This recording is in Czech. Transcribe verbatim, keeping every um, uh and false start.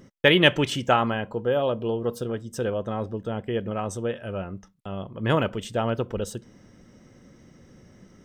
který nepočítáme, jakoby, ale bylo v roce dva tisíce devatenáct, byl to nějaký jednorázový event. My ho nepočítáme, je to po deseti.